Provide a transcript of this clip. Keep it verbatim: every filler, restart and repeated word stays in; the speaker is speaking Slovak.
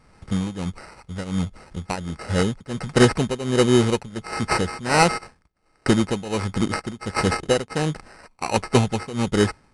tým ľuďom veľmi vadiť, hej. Tento prieskum podobne robili v roku dvetisícšestnásť, kedy to bolo, že štyridsaťšesť percent a od toho posledného prieskumu